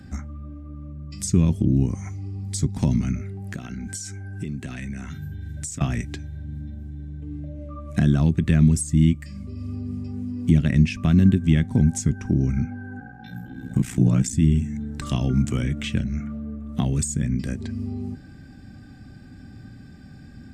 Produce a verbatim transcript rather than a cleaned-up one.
zur Ruhe zu kommen, ganz in deiner Zeit. Erlaube der Musik, ihre entspannende Wirkung zu tun, bevor sie Traumwölkchen aussendet.